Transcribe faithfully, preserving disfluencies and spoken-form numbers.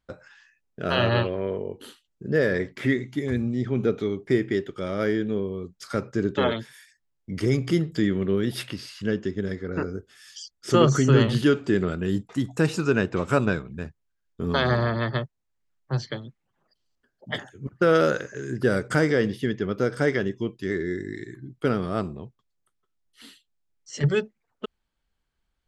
あはい。の、ね、きき日本だとペイペイとかああいうのを使ってると、はい。現金というものを意識しないといけないから、そそうっの国の事すね。情っていうのはね、行って行った人でないと分かんないもんね。うはいはいはいん。はいはい。確かに。また、じゃあ海外に閉めて、また海外に行こうっていうプランはあるの？セブ